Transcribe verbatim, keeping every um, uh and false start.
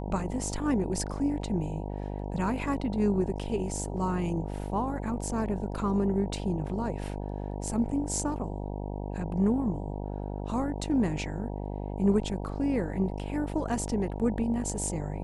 By this time, it was clear to me that I had to do with a case lying far outside of the common routine of life, something subtle, abnormal, hard to measure, in which a clear and careful estimate would be necessary.